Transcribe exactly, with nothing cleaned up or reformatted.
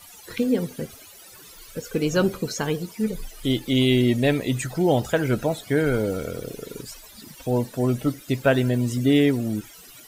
tri en fait. Parce que les hommes trouvent ça ridicule. Et, et même et du coup entre elles, je pense que euh, pour pour le peu que t'aies pas les mêmes idées ou